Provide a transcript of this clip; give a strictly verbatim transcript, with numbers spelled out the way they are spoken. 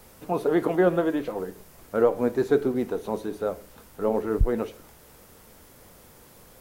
On savait combien on avait déchargé. Alors on était sept ou huit à censer ça. Alors je, oui, non, je...